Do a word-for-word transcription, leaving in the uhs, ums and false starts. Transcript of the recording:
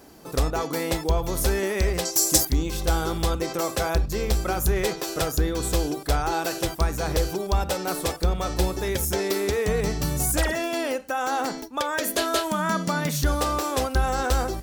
Encontrando alguém igual você, que finge tá amando em troca de prazer. Prazer, eu sou o cara que faz a revoada na sua cama acontecer. Senta, mas não apaixona.